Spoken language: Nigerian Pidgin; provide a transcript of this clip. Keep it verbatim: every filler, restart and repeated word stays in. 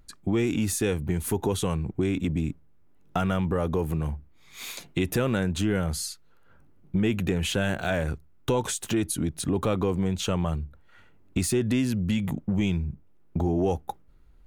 wey e sef bin focus on wey e be Anambra governor. E tell Nigerians make dem shine eye, talk straight with local government chairman. He said this big win go work.